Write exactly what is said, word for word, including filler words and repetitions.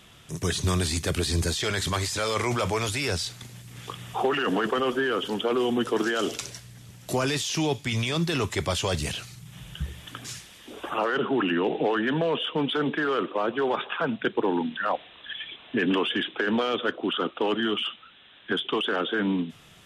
Pues no necesita presentación. Ex magistrado Rubla, buenos días. Julio, muy buenos días. Un saludo muy cordial. ¿Cuál es su opinión de lo que pasó ayer? A ver, Julio, oímos un sentido del fallo bastante prolongado. En los sistemas acusatorios esto se hace en